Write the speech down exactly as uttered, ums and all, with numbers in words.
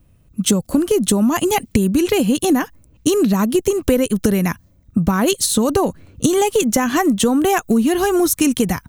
ᱡᱚᱠᱷᱚᱱ ᱜᱮ ᱡᱚᱢᱟᱜ ᱤᱧᱟᱹᱜ ᱴᱮᱵᱤᱞ ᱨᱮ ᱦᱮᱡ ᱮᱱᱟ, ᱤᱧ ᱨᱟᱹᱜᱤ ᱛᱤᱧ ᱯᱮᱨᱮᱡ ᱩᱛᱟᱹᱨᱮᱱᱟ ᱾ ᱵᱟᱹᱲᱤᱡ ᱥᱚ ᱫᱚ ᱤᱧ ᱞᱟᱹᱜᱤᱫ ᱡᱟᱦᱟᱱ ᱡᱚᱢ ᱨᱮᱭᱟᱜ ᱩᱭᱦᱟᱹᱨ ᱦᱚᱸᱭ ᱢᱩᱥᱠᱤᱞ ᱠᱮᱫᱟ ᱾